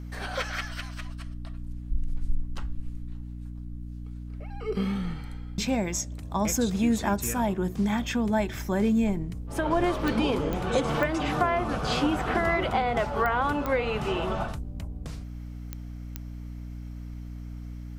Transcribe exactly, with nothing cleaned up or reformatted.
Chairs, also Excuse views outside with natural light flooding in. So what is boudin? It's French fries with cheese curd and a brown gravy.